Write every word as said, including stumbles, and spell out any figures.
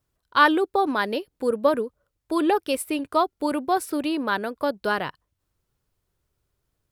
ଆଲୁପମାନେ ପୂର୍ବରୁ ପୁଲକେଶୀଙ୍କ ପୂର୍ବସୂରୀମାନଙ୍କ ଦ୍ୱାରା